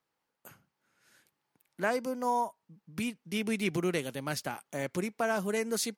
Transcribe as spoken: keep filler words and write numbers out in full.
ライブの、B、ディーブイディー、ブルーレイが出ました。えー、プリパラフレンドシッ